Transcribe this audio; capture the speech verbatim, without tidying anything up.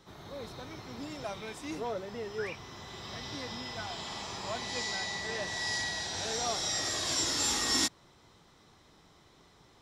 Oh, it's coming to me lah, bro. See? Bro, let me at you. Nanti at me lah. One thing lah. Yes. There you go.